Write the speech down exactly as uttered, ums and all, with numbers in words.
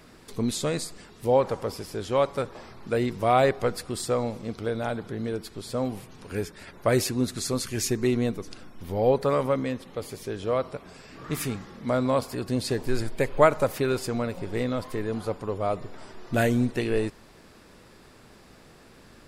Comissões, volta para a C C J, daí vai para a discussão em plenário, primeira discussão, vai em segunda discussão, se receber emendas, volta novamente para a C C J, enfim, mas nós, eu tenho certeza que até quarta-feira da semana que vem nós teremos aprovado na íntegra